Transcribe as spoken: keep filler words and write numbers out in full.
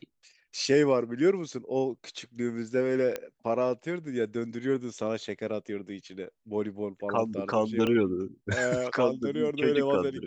Şey var biliyor musun? O küçüklüğümüzde böyle para atıyordu ya, döndürüyordu, sana şeker atıyordu içine. Bonibon falan Kan, tarzı bir şey var. kandırıyordu. Ee, Kandırıyor. kandırıyordu öyle Çocuk bazen.